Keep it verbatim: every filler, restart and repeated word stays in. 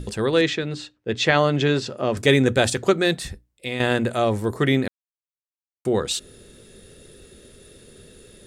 relations, the challenges of getting the best equipment, and of recruiting a force.